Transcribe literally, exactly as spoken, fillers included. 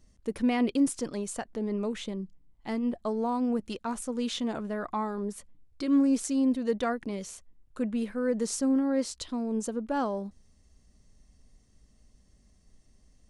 The command instantly set them in motion, and, along with the oscillation of their arms, dimly seen through the darkness, could be heard the sonorous tones of a bell.